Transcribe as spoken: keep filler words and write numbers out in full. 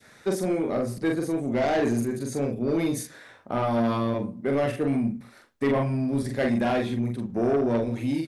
São, as letras são vulgares, as letras são ruins. Ah, eu não acho que é um- tem uma musicalidade muito boa, um ritmo